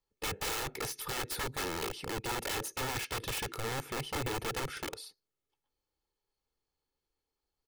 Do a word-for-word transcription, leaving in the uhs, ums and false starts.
Der Park ist frei zugänglich und gilt als innerstädtische Kulturfläche hinter dem Schloss.